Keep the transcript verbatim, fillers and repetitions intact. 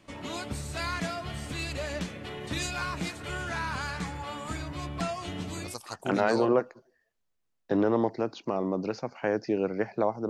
للاسف حكوا انا لي عايز اقول لك ان انا ما طلعتش مع المدرسه في حياتي غير رحله واحده